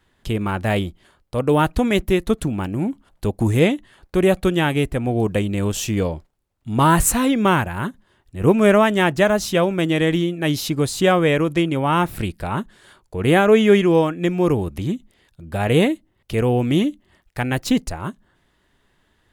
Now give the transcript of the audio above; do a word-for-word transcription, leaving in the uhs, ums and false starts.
kĩmathai tondũ wa tũmĩtĩ tũtumanu tũkuhĩ tũrĩa tũnyagĩte mũgũnda-inĩ ũcio. Maasai Mara nĩ rumwe rwa nyanjara cia ũmenyereri na icigo cia werũ thĩinĩ wa Afrika kũrĩa rũiyũirwo nĩ mũrũthi, ngarĩ, kĩrũmi kana cheetah.